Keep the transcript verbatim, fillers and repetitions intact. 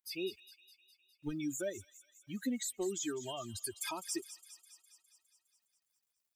Team. When you vape, you can expose your lungs to toxic